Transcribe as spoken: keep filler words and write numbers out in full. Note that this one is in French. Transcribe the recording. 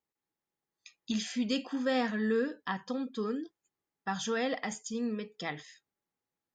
Il fut découvert le à Taunton par Joel Hastings Metcalfe.